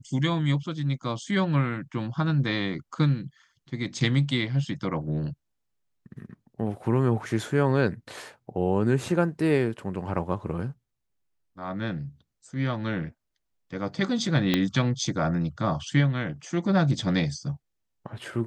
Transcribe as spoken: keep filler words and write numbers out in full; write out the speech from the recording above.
두려움이 없어지니까 수영을 좀 하는데 큰 되게 재밌게 할 수 있더라고. 어, 그러면 혹시 수영은 어느 시간대에 종종 하러 가, 그러면? 나는 수영을 내가 퇴근 시간이 일정치가 않으니까 수영을 출근하기 전에 했어. 아,